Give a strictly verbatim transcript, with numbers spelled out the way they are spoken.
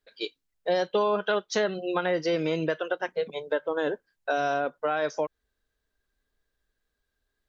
আর কি। আহ, তো এটা হচ্ছে উম, মানে যে মেইন বেতনটা থাকে, মেইন বেতনের আহ প্রায়